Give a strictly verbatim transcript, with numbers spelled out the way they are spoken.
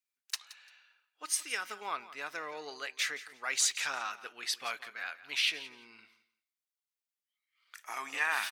What's the other one? The other all-electric race car that we spoke about? Mission... Oh, yeah.